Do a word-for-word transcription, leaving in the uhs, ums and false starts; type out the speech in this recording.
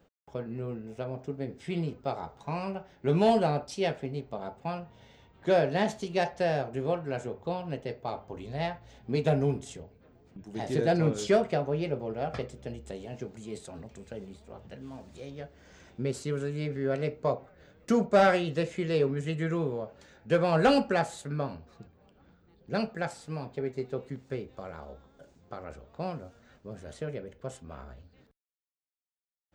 nous, nous avons tout de même fini par apprendre, le monde entier a fini par apprendre que l'instigateur du vol de la Joconde n'était pas Apollinaire, mais D'Annunzio. C'est D'Annunzio qui a envoyé le voleur, qui était un Italien, j'ai oublié son nom, tout ça, une histoire tellement vieille. Mais si vous aviez vu à l'époque tout Paris défiler au musée du Louvre devant l'emplacement, l'emplacement qui avait été occupé par la, par la Joconde, bon, je vous assure, il y avait de quoi se marrer.